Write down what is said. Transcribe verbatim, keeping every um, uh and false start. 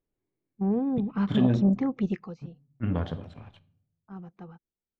오, 아, 그거 그중에 김태호 피디 거지. 음, 맞아, 맞아, 맞아. 아, 맞다, 맞다.